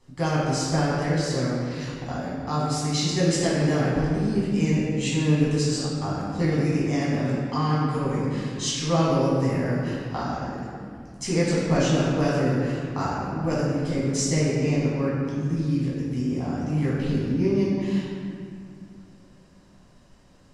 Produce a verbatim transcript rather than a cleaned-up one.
got the spout there, so uh, obviously she's going to be stepping down, I believe, in June, but this is uh, clearly the end of an ongoing struggle there. Uh, to answer the question of whether uh, whether the U K would stay in or leave the, uh, the European Union,